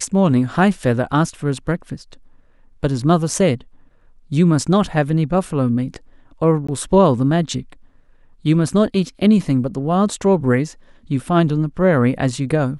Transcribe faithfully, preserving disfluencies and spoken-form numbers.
Next morning Highfeather asked for his breakfast, but his mother said, "You must not have any buffalo meat, or it will spoil the magic. You must not eat anything but the wild strawberries you find on the prairie as you go."